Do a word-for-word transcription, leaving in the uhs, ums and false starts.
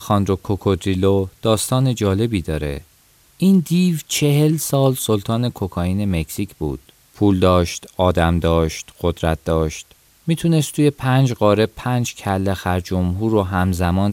خاندرو کوکودریلو داستان جالبی داره. این دیو چهل سال سلطان کوکائین مکزیک بود. پول داشت، آدم داشت، قدرت داشت. میتونست توی پنج قاره پنج کله خرجمهور رو همزمان